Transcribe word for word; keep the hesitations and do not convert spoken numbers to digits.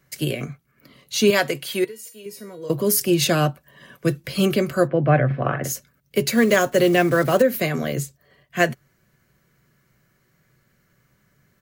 skiing. She had the cutest skis from a local ski shop with pink and purple butterflies. It turned out that a number of other families had